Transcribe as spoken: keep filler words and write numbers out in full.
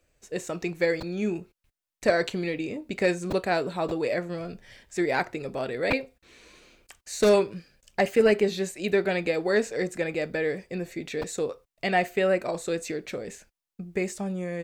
is something very new to our community, because look at how the way everyone is reacting about it, right? So I feel like it's just either gonna get worse or it's gonna get better in the future. So, and I feel like also it's your choice based on your